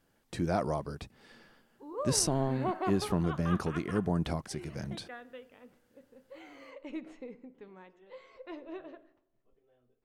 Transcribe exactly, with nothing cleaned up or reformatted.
to that, Robert. Ooh. This song is from a band called the Airborne Toxic Event. I can't, I can't. It's too much.